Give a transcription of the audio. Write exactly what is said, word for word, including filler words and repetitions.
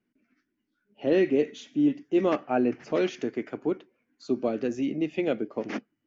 Helge spielt immer alle Zollstöcke kaputt, sobald er sie in die Finger bekommt.